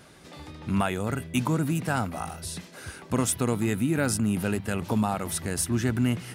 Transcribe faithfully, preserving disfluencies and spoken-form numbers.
Major Igor, vítám vás. Prostorově výrazný velitel komárovské služebny